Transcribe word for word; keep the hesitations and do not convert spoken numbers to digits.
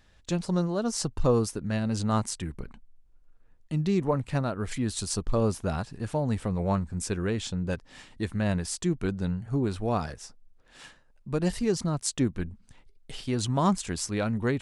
Gentlemen, let us suppose that man is not stupid. Indeed, one cannot refuse to suppose that, if only from the one consideration that if man is stupid, then who is wise? But if he is not stupid, he is monstrously ungrateful.